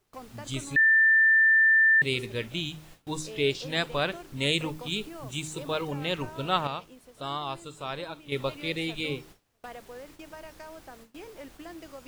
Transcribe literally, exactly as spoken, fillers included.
जिसलै रेलगड्डी उस स्टेशनै पर नेईं रुकी जिस पर उन्नै रुकना हा तां अस सारे हक्के बक्के रेही गे।